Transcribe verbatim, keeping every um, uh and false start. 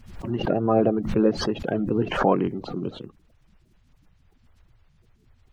nicht einmal damit belästigt, einen Bericht vorlegen zu müssen.